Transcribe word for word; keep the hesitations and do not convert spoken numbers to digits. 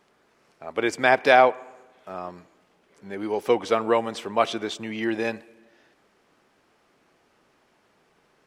Uh, but it's mapped out, um, and we will focus on Romans for much of this new year then.